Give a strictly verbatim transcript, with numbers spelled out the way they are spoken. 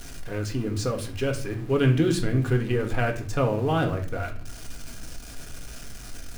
as he himself suggested, what inducement could he have had to tell a lie like that?